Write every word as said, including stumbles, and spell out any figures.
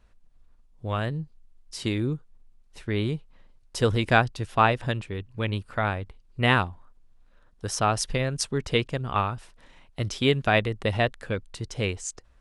One, two, three, till he got to five hundred, when he cried, "Now!" The saucepans were taken off, and he invited the head cook to taste.